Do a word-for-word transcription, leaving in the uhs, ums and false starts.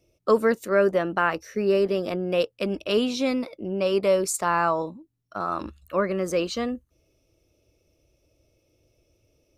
overthrow them by creating a na- an Asian NATO-style um, organization.